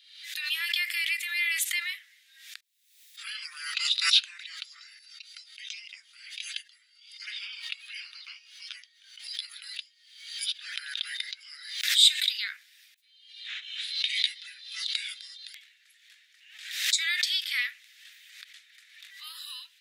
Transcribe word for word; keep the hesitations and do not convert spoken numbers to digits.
तुम यहाँ क्या कर रही थी मेरे रास्ते में? मेरा रास्ता छोड़ दिया तूने। तुम निकलो और मैं क्या नहीं करूँ। अरे हाँ तुम भी आना ना, अगर मौका मिला तो बस में टायर लेके तुम्हारे। शुक्रिया। ठीक है फिर मिलते हैं बाद में। चलो ठीक है। ओहो